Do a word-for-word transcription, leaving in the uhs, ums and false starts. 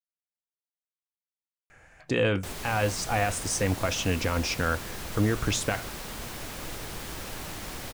As I asked the same question to John Schnurr, from your perspective,